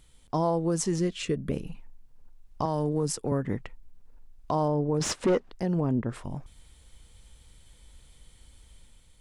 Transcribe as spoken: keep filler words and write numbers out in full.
All was as it should be. All was ordered. All was fit and wonderful.